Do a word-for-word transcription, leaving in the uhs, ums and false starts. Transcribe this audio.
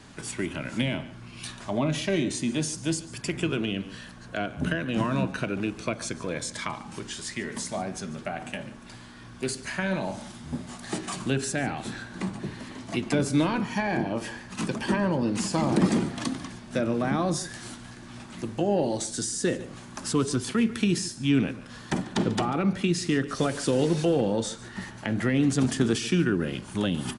three hundred. Now, I want to show you, see this, this particular beam, uh, apparently Arnold cut a new plexiglass top, which is here, it slides in the back end. This panel lifts out. It does not have the panel inside that allows the balls to sit. So it's a three-piece unit. The bottom piece here collects all the balls and drains them to the shooter lane.